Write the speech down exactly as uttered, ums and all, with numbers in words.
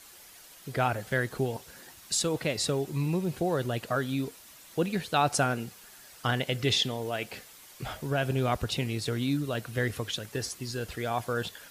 Got it. Very cool. So, okay. So moving forward, like, are you, what are your thoughts on, on additional like revenue opportunities? Are you like very focused like this? These are the three offers,